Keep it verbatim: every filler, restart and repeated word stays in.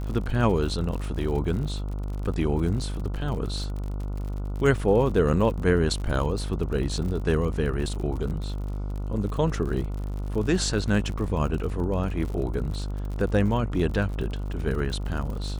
For the powers are not for the organs, but the organs for the powers. Wherefore there are not various powers for the reason that there are various organs. On the contrary, for this has nature provided a variety of organs, that they might be adapted to various powers.